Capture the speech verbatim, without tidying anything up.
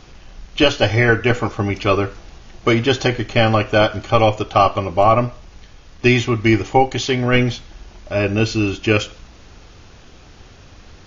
just a hair different from each other. But you just take a can like that and cut off the top and the bottom. These would be the focusing rings, and this is just